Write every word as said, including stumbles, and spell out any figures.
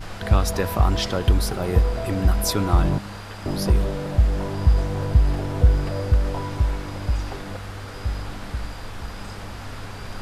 Podcast der Veranstaltungsreihe im Nationalen Museum.